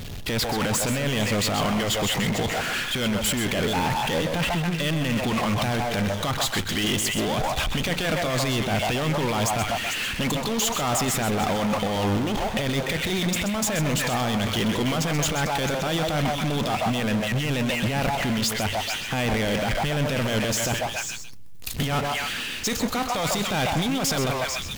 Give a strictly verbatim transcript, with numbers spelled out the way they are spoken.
keskuudessa neljäsosa on joskus niinku syönyt psyykelääkkeitä ennen kuin on täyttänyt kaksikymmentäviisi vuotta, mikä kertoo siitä, että jonkunlaista niinku tuskaa sisällä on ollut, eli kliinistä masennusta ainakin, kun masennuslääkkeitä tai jotain muuta mielen, mielen järkkymistä, häiriöitä mielenterveydessä. Ja sitten kun katsoo sitä, että millaisella